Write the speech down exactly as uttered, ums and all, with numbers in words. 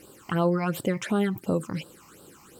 hour of their triumph over him.